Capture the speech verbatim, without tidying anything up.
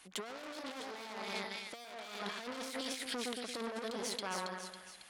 Dwelling in Atlantis, fair and honey-sweet fruit of the lotus flowers.